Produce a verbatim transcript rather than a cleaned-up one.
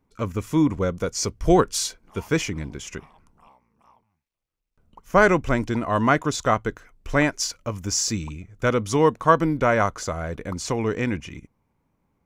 of the food web that supports the fishing industry. Phytoplankton are microscopic plants of the sea that absorb carbon dioxide and solar energy.